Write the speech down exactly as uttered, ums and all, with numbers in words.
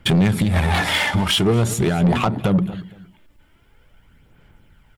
عشان هي فيها برشلونه، بس يعني حتى